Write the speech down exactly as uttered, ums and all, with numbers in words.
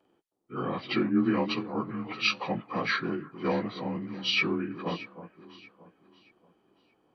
Thereafter, you, the Alta partner, to compatriate with Yonathan and Suri Vajra.